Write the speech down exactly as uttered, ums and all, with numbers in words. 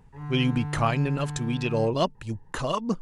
Will you be kind enough to eat it all up, you cub?